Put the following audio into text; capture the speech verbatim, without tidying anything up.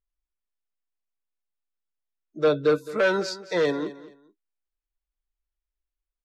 the difference in